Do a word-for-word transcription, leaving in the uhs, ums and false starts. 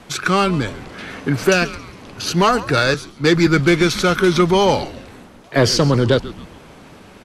con men. In fact, smart guys may be the biggest suckers of all. As someone who doesn't